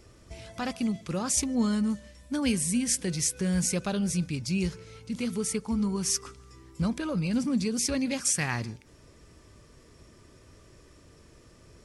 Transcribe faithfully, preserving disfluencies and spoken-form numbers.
para que no próximo ano não exista distância para nos impedir de ter você conosco, não pelo menos no dia do seu aniversário.